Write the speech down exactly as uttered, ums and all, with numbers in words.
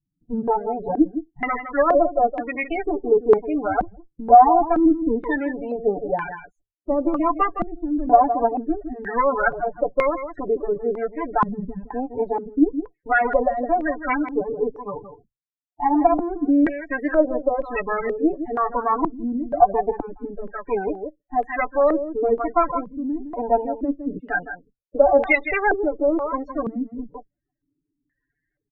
in the region and explore the possibilities of locating a long-term solution in these areas. So the local position the loss of region and however are supposed to be contributed by the Japanese agency while the lander will come to ISRO. And then the Physical Research Laboratory and Autonomous Unit of the Department of Space has proposed multiple instruments in the local station. The objective of proposed instruments is